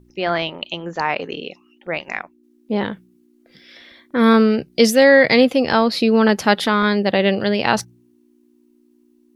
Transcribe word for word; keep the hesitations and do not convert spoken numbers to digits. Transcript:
feeling anxiety right now. Yeah. Um, is there anything else you want to touch on that I didn't really ask?